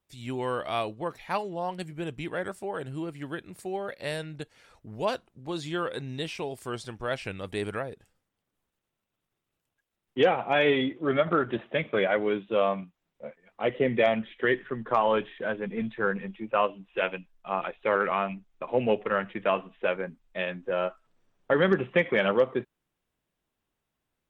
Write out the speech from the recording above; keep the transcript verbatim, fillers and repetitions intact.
your uh, work. How long have you been a beat writer for, and who have you written for, and what was your initial first impression of David Wright? Yeah, I remember distinctly. I was um, I came down straight from college as an intern in two thousand seven. Uh, I started on the home opener in two thousand seven, and uh, I remember distinctly, and I wrote this